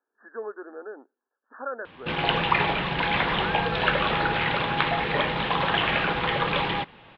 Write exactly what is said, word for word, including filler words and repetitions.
지정을 들으면은 살아날 거예요.